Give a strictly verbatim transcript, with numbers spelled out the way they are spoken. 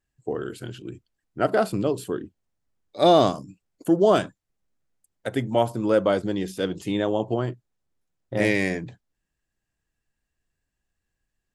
for her, essentially. And I've got some notes for you. Um, for one, I think Boston led by as many as seventeen at one point. Yeah. And